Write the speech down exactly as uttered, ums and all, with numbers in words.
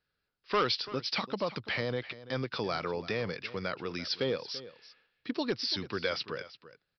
First, let's talk about the panic and the collateral damage when that release fails. People get super desperate.